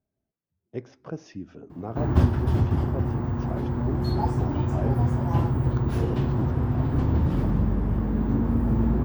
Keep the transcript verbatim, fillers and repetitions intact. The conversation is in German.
Expressive, narrative, figurative Zeichnungen sind Teil des Begriffs Naturfotografie.